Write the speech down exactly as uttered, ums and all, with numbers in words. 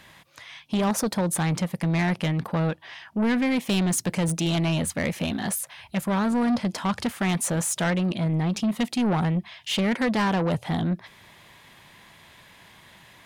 He also told Scientific American, quote, "We're very famous because D N A is very famous. If Rosalind had talked to Francis starting in nineteen fifty-one, shared her data with him,